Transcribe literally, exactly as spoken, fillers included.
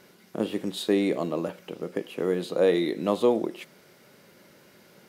As you can see on the left of the picture is a nozzle which